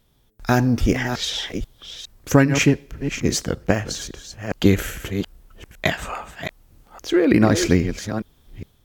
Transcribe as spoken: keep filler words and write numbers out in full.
And yes, friendship is the best gift ever. It's really nicely